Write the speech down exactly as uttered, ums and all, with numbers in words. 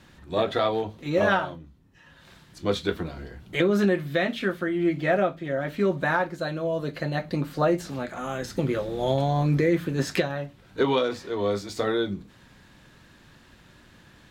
A lot of travel. Yeah. Um, it's much different out here. It was an adventure for you to get up here. I feel bad because I know all the connecting flights. I'm like, ah, oh, it's going to be a long day for this guy. It was. It was. It started